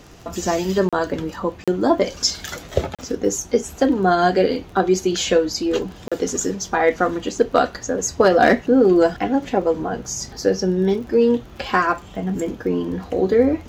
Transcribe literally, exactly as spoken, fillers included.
designing the mug, and we hope you love it. So this is the mug, and it obviously shows you what this is inspired from, which is the book, so a spoiler. Ooh, I love travel mugs. So it's a mint green cap and a mint green holder.